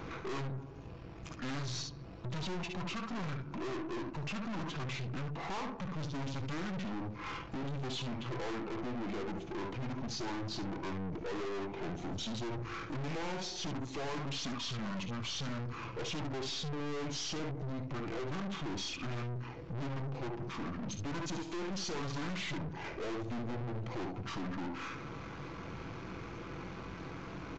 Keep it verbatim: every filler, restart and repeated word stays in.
and is deserves particularly, uh, particular attention, in part because there's a danger. Those of us who attend, I, I go to a lot of uh, political science and, and I R conferences, and in the last sort of five or six years, we've seen a sort of a small subgrouping of interest in women perpetrators, but it's a fantasization of the woman perpetrator.